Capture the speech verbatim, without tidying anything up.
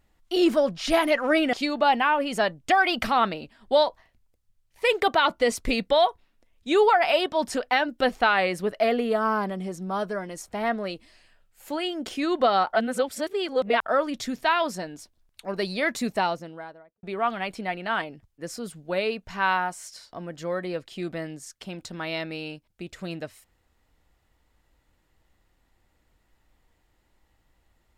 evil Janet Reno Cuba, now he's a dirty commie. Well, think about this, people. You were able to empathize with Elian and his mother and his family fleeing Cuba in the early two thousands, or the year two thousand, rather. I could be wrong, or nineteen ninety-nine. This was way past a majority of Cubans came to Miami between the